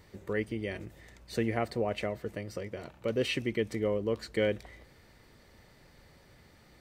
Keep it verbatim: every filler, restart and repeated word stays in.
break again. So you have to watch out for things like that. But this should be good to go. It looks good.